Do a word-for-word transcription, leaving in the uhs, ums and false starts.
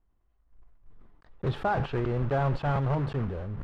His factory in downtown Huntingdon